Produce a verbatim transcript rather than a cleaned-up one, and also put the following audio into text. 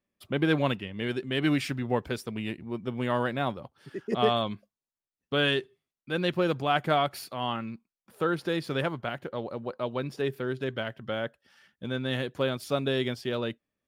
Maybe they won a game. Maybe they, maybe we should be more pissed than we than we are right now, though. Um, but then they play the Blackhawks on Thursday, so they have a back to a, a Wednesday, Thursday back to back, and then they play on Sunday against the L A